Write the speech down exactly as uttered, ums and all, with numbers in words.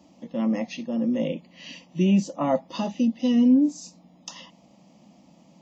that I'm actually going to make. These are puffy pins.